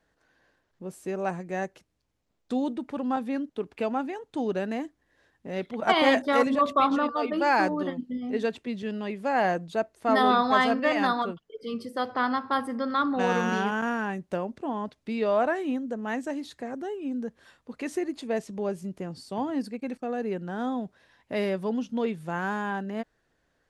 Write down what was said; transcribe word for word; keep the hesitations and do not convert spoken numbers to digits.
Você largar aqui tudo por uma aventura, porque é uma aventura, né? É, por- É, até de ele já alguma te forma pediu é em uma aventura, noivado? Ele né? já te pediu em noivado? Já falou em Não, ainda não. A casamento? gente só tá na fase do namoro mesmo. Ah, então pronto. Pior ainda, mais arriscado ainda. Porque se ele tivesse boas intenções, o que que ele falaria? Não, é, vamos noivar, né?